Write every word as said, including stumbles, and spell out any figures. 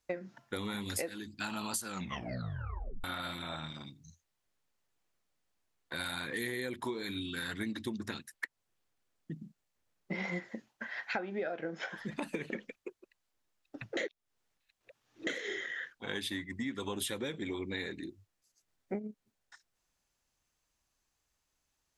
تمام، اسالك انا مثلا. آه آه ايه هي الكو... ال- الرينج تون بتاعتك؟ حبيبي قرب. ماشي، جديده برضه، شبابي الاغنيه دي.